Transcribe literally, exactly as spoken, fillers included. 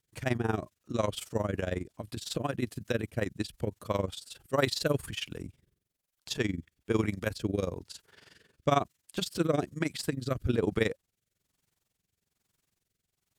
came out last Friday, I've decided to dedicate this podcast very selfishly to building better worlds. But just to like mix things up a little bit,